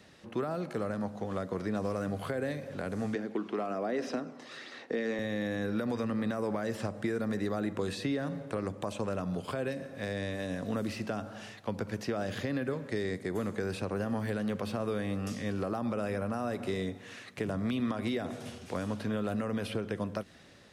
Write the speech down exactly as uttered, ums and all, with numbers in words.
Cultural, que lo haremos con la coordinadora de mujeres, le haremos un viaje cultural a Baeza. Eh, le hemos denominado Baeza Piedra Medieval y Poesía, tras los pasos de las mujeres, eh, una visita con perspectiva de género que, que bueno que desarrollamos el año pasado en, en la Alhambra de Granada y que, que la misma guía pues hemos tenido la enorme suerte de contar.